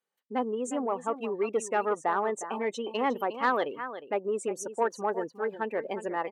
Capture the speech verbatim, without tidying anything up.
Magnesium will help you rediscover balance, energy, and vitality. Magnesium supports more than three hundred enzymatic